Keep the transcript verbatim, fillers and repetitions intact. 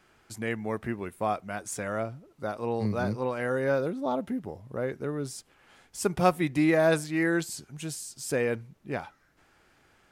name more people he fought. Matt Serra, that little mm-hmm. that little area. There's a lot of people, right? There was some Puffy Diaz years. I'm just saying, yeah.